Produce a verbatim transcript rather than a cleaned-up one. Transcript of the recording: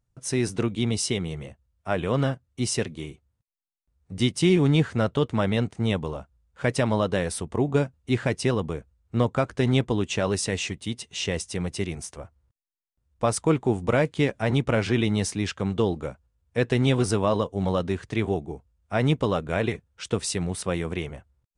с другими семьями, Алена и Сергей. Детей у них на тот момент не было, хотя молодая супруга и хотела бы, но как-то не получалось ощутить счастье материнства. Поскольку в браке они прожили не слишком долго, это не вызывало у молодых тревогу, они полагали, что всему свое время.